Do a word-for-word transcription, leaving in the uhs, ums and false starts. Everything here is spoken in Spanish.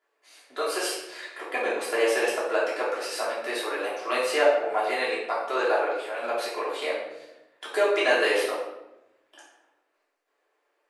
Entonces, creo que me gustaría hacer esta plática precisamente sobre la influencia o más bien el impacto de la religión en la psicología. ¿Tú qué opinas de esto?